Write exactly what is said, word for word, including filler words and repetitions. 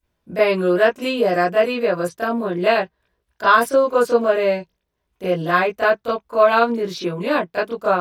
बेंगळूरांतली येरादारी वेवस्था म्हणल्यार कासव कसो मरे. ते लायतात तो कळाव निर्शेवणी हाडटा तुका.